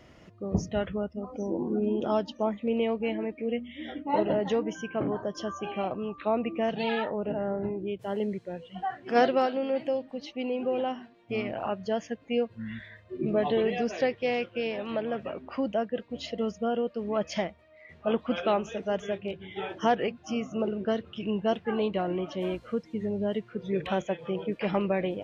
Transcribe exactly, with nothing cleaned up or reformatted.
को स्टार्ट हुआ था, तो आज पाँच महीने हो गए हमें पूरे, और जो भी सीखा बहुत अच्छा सीखा, काम भी कर रहे हैं और ये तालीम भी पढ़ रहे हैं। घर वालों ने तो कुछ भी नहीं बोला कि आप जा सकती हो, बट दूसरा क्या है कि मतलब खुद अगर कुछ रोज़गार हो तो वो अच्छा है, मतलब खुद काम से कर सके। हर एक चीज़ मतलब घर की घर पे नहीं डालनी चाहिए, खुद की जिम्मेदारी खुद भी उठा सकते हैं क्योंकि हम बड़े हैं।